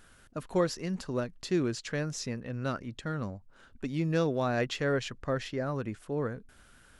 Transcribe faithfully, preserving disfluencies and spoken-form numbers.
Of course, intellect, too, is transient and not eternal, but you know why I cherish a partiality for it.